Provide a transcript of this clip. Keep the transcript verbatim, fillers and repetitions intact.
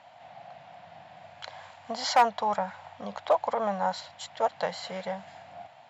десантура никто кроме нас четвертая серия